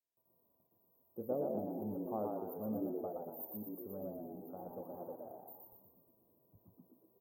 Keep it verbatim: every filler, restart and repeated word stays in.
Development in the park is limited by the steep terrain and fragile habitats.